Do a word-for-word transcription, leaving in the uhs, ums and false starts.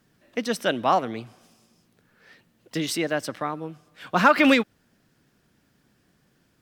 It just doesn't bother me. Did you see how that's a problem? Well, how can we